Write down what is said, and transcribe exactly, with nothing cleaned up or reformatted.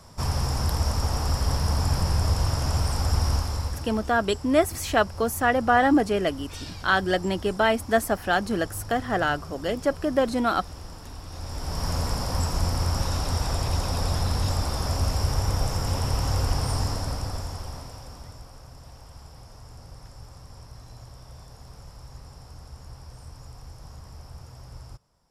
کے مطابق نصف شب کو ساڑھے بارہ بجے لگی تھی۔ آگ لگنے کے باعث دس افراد جھلس کر ہلاک ہو گئے جبکہ درجنوں اف...